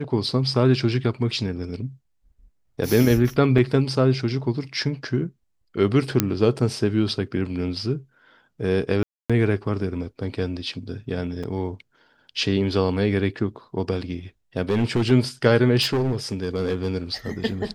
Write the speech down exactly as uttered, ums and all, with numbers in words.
Çocuk olsam sadece çocuk yapmak için evlenirim. Ya benim evlilikten beklentim sadece çocuk olur. Çünkü öbür türlü zaten seviyorsak birbirimizi e, evlenmeye gerek var derim hep ben kendi içimde. Yani o şeyi imzalamaya gerek yok o belgeyi. Ya benim çocuğum gayrimeşru olmasın diye ben evlenirim sadece.